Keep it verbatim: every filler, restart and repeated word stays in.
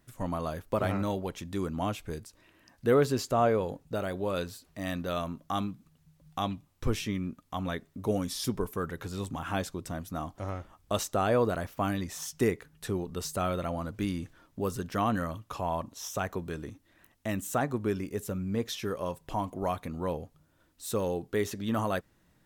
before in my life, but uh-huh. I know what you do in mosh pits. There was this style that I was, and um, I'm, I'm pushing. I'm like going super further because this was my high school times now. Uh-huh. A style that I finally stick to, the style that I want to be, was a genre called psychobilly, and psychobilly, it's a mixture of punk rock and roll. So basically, you know how like